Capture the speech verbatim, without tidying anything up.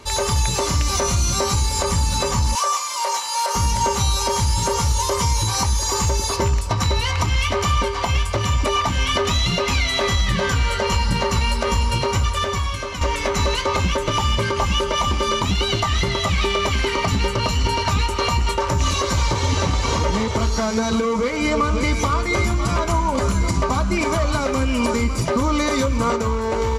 పక్కనలు వెయ్యి మంది పాడి ఉన్నాను, పదివేల మంది కూలి ఉన్నాను.